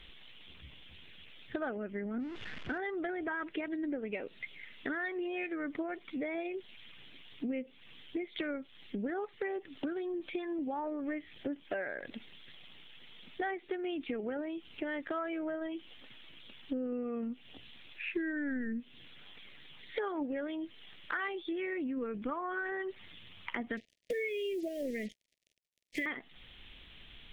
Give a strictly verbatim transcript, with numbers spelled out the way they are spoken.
Hello everyone, I'm Billy Bob Kevin the Billy Goat, and I'm here to report today with Mister Wilfred Willington Walrus the third. Nice to meet you, Willie. Can I call you Willie? Uh, sure. So, Willie, I hear you were born as a free walrus.